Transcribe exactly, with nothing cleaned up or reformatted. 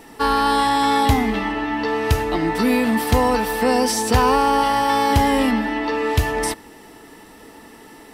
I'm breathing for the first time.